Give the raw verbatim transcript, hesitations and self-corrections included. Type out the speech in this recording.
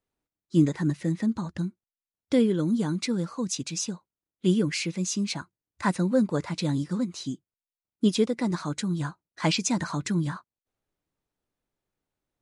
引得他们纷纷爆灯。对于龙阳这位后起之秀，李勇十分欣赏。他曾问过他这样一个问题：你觉得干得好重要，还是嫁得好重要？